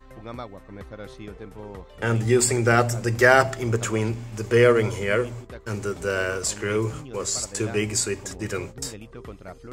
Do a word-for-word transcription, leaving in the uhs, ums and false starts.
And using that, the gap in between the bearing here and the, the screw was too big, so it didn't